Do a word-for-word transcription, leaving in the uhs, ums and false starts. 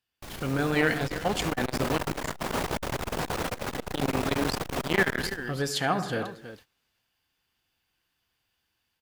Familiar as Ultraman is the one who lives years of his childhood.